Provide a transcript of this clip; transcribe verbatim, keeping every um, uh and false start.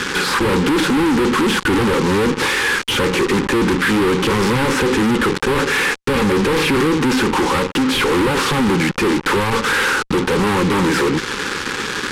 soit deux semaines de plus que l'an dernier. Chaque été depuis quinze ans, cet hélicoptère permet d'assurer des secours rapides sur l'ensemble du territoire, notamment dans les zones